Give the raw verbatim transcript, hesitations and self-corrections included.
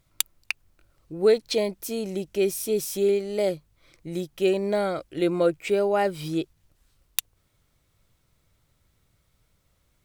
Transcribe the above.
Wecenti like siesiele like na le motué wa vie.